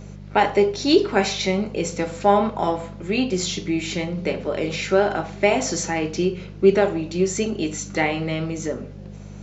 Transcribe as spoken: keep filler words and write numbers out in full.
But the key question is the form of redistribution that will ensure a fair society without reducing its dynamism.